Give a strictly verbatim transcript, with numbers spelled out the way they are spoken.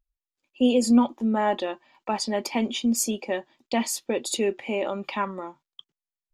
He is not the murderer, but an attention-seeker desperate to appear on camera.